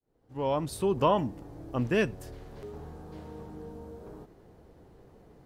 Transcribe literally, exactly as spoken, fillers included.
Bro, I'm so dumb. I'm dead.